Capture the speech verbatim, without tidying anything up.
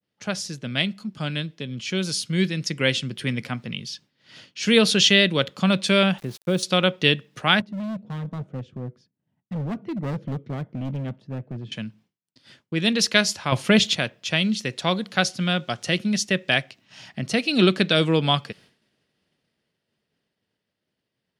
Trust is the main component that ensures a smooth integration between the companies. Shri also shared what Conatur, his first startup, did prior to being acquired by Freshworks and what their growth looked like leading up to the acquisition. We then discussed how FreshChat changed their target customer by taking a step back and taking a look at the overall market.